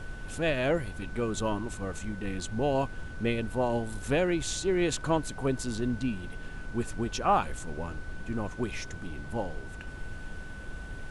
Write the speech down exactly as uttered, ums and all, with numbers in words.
Fair, if it goes on for a few days more, may involve very serious consequences indeed, with which I, for one, do not wish to be involved.